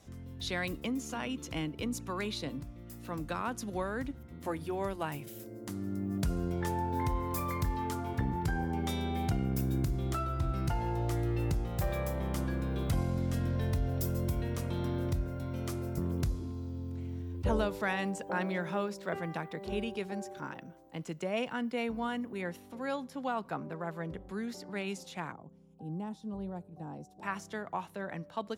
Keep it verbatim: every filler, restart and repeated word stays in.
sharing insight and inspiration from God's Word for your life. Hello, friends. I'm your host, Reverend Doctor Katie Givens-Keim, and today on day one, we are thrilled to welcome the Reverend Bruce Reyes-Chow, a nationally recognized pastor, author, and public